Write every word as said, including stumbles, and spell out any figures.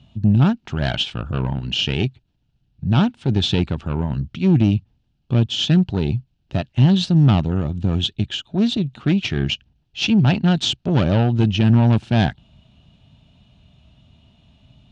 not dress for her own sake, not for the sake of her own beauty, but simply that as the mother of those exquisite creatures, she might not spoil the general effect.